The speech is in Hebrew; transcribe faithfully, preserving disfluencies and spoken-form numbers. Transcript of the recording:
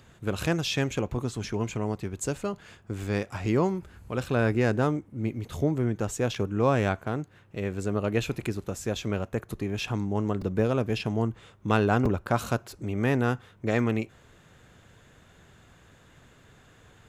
ולכן השם של הפודקאסט הוא שיעורים שלא למדתי בבית ספר, והיום הולך להגיע אדם מתחום ומתעשייה שעוד לא היה כאן, וזה מרגש אותי כי זו תעשייה שמרתקת אותי, ויש המון מה לדבר עליה, ויש המון מה לנו לקחת ממנה, גם אם אני...